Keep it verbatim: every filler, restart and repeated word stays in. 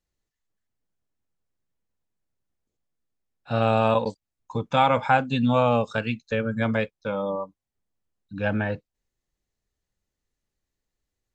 آه كنت أعرف حد إن هو خريج تقريبا جامعة آه جامعة